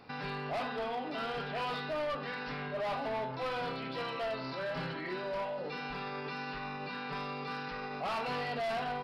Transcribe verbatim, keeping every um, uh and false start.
I'm gonna tell a story that I hope will teach a lesson to you all. I lay down